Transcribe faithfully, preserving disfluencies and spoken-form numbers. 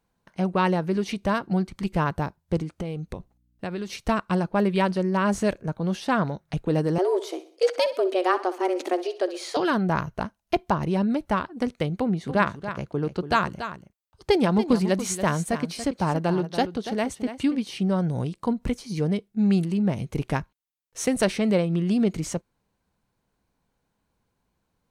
è uguale a velocità moltiplicata per il tempo. La velocità alla quale viaggia il laser la conosciamo, è quella della luce. Il tempo impiegato a fare il tragitto di sola andata è pari a metà del tempo misurato, misurato che è quello, è quello totale. totale. Otteniamo così la distanza che ci separa dall'oggetto celeste più vicino a noi con precisione millimetrica. Senza scendere ai millimetri sappiamo